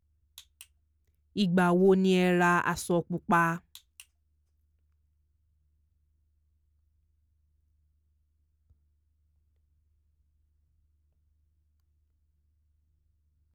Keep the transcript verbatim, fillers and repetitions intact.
Ìgbà wo ni ẹ ra aṣọ pupa?